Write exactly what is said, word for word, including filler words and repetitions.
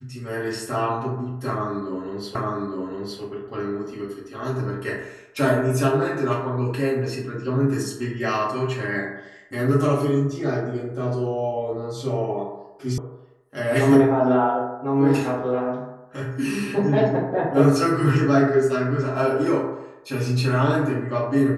Ti me le sta un po' buttando, non so non so per quale motivo effettivamente, perché cioè inizialmente da quando Kane si è praticamente svegliato, cioè è andato alla Fiorentina, è diventato, non so, Cris Non me ne ehm parlare, non me ne parlare. non so come mai questa cosa. Allora io, cioè sinceramente mi va bene